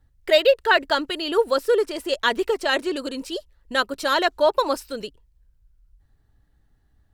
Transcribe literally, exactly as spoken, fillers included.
Credit card కంపెనీలు వసూలు చేసే అధిక ఛార్జీలు గురించి నాకు చాలా కోపమొస్తుంది.